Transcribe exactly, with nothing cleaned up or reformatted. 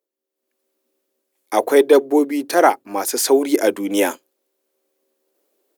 Akwai dabbobi tara masu sauri a duniya.